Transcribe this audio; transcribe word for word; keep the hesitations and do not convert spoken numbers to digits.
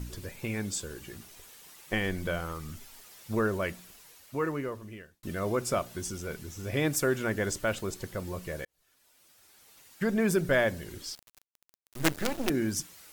to the hand surgeon. And um, we're like, where do we go from here? You know, what's up? This is a this is a hand surgeon. I get a specialist to come look at it. Good news and bad news. The good news